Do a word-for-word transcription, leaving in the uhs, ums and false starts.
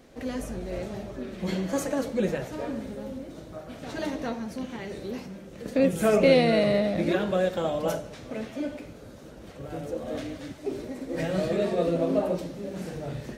كلاس ولا خاصة كلاس كل جالس شو له حتى waxaan soo xaay leh digaan baa ay qadaa walaal pratik